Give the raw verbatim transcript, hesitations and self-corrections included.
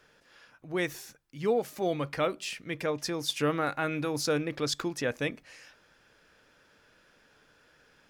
with your former coach, Mikael Tillström, and also Nicholas Kulti, I think.